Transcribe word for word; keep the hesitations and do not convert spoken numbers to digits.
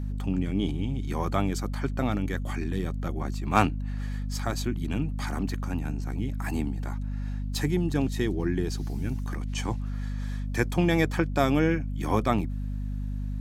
대통령이 여당에서 탈당하는 게 관례였다고 하지만 사실 이는 바람직한 현상이 아닙니다. 책임 정치의 원리에서 보면 그렇죠. 대통령의 탈당을 여당이